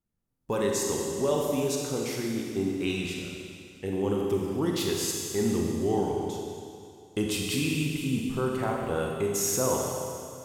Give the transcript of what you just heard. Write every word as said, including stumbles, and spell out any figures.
but it's the wealthiest country in Asia and one of the richest in the world. Its G D P per capita itself